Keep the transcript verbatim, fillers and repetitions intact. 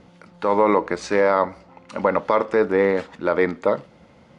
todo lo que sea, bueno, parte de la venta